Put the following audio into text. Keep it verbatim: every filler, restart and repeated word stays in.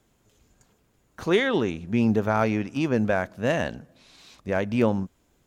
clearly being devalued even back then. The ideal